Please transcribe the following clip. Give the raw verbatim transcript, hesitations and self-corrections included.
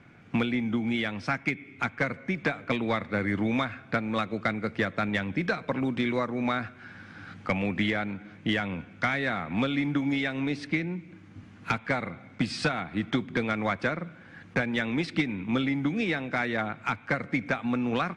melindungi yang sakit agar tidak keluar dari rumah dan melakukan kegiatan yang tidak perlu di luar rumah. Kemudian yang kaya melindungi yang miskin agar bisa hidup dengan wajar, dan yang miskin melindungi yang kaya agar tidak menular